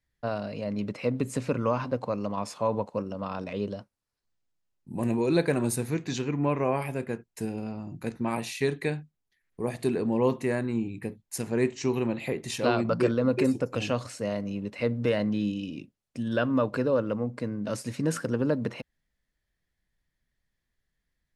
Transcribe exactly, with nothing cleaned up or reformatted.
آه يعني بتحب تسافر لوحدك ولا مع اصحابك ولا مع العيلة؟ ما انا بقول لك انا ما سافرتش غير مره واحده، كانت كانت مع الشركه. ورحت الامارات، يعني كانت سفريه شغل، ما لحقتش لا، قوي بكلمك انت نتبسط يعني. كشخص، يعني بتحب يعني لما وكده، ولا ممكن اصل في ناس خلي بالك بتحب